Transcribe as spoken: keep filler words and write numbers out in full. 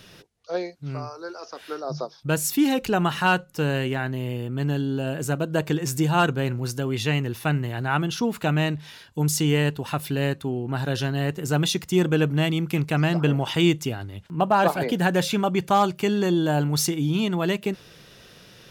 اي فللاسف للاسف بس في هيك لمحات يعني من اذا بدك الازدهار بين مزدوجين الفن. يعني عم نشوف كمان امسيات وحفلات ومهرجانات اذا مش كتير بلبنان يمكن كمان صحيح. بالمحيط يعني ما بعرف صحيح. اكيد هذا الشيء ما بيطال كل الموسيقيين ولكن